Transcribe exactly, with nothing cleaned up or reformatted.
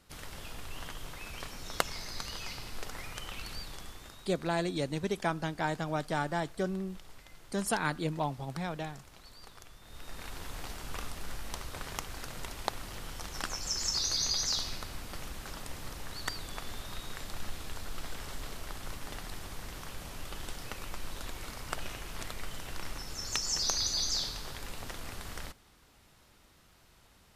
เก็บรายละเอียดในพฤติกรรมทางกายทางวาจาได้จนจนสะอาดเอี่ยมอ่องผ่องแผ้วได้